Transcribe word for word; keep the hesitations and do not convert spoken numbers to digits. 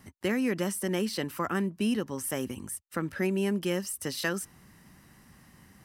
They're your destination for unbeatable savings, from premium gifts to shows.